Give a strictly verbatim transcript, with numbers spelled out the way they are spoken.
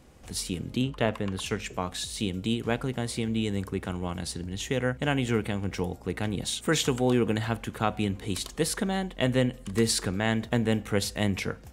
the C M D, type in the search box C M D, right click on C M D and then click on Run as Administrator, and on User Account Control, click on Yes. First of all, you're going to have to copy and paste this command and then this command and then press Enter.